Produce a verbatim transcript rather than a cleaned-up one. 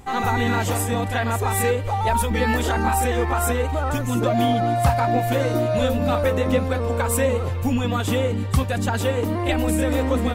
En bas ménage c'est un train m'a passé. Y'a besoin de moi chaque passé yo passé. Tout le monde dormi, ça a gonflé. Moi me camper des game prêt pour casser. Pour moi manger, son tête chargée. Qu'est moi serré cause moi